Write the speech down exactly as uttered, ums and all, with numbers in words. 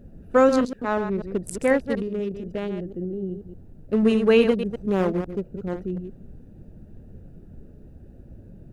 Frozen trousers could scarcely be made to bend at the knee, and we waded the snow with difficulty.